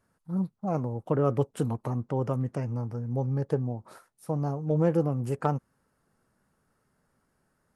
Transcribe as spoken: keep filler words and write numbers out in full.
んあの、これはどっちの担当だみたいなので揉めても、そんな揉めるのに時間